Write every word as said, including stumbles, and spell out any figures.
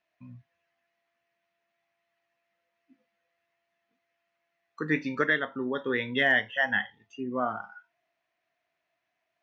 ก็จริงๆก็ได้รับรู้ว่าตัวเองแย่แค่ไหนที่ว่า